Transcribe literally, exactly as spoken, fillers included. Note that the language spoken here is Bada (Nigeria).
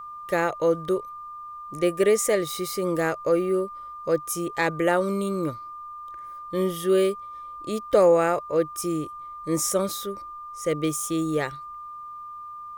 ka odo degre celsius ngga oyo oti ablauningho nzue itowa oti nsansu sebesiya.